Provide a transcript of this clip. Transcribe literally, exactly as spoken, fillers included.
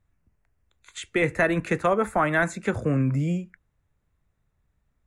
بهترین کتاب فایننسی که خوندی؟